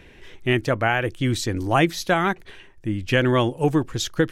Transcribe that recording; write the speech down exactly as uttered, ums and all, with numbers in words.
Antibiotic use in livestock, the general overprescription